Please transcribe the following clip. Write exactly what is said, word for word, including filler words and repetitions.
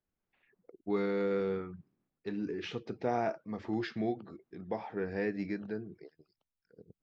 والشط بتاعها ما فيهوش موج، البحر هادي جدا.